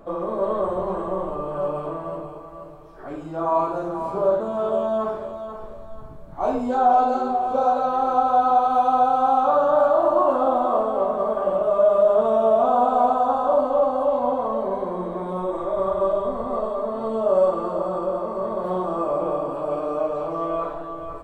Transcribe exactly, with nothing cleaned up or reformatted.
حي على الفلاح حي على الفلاح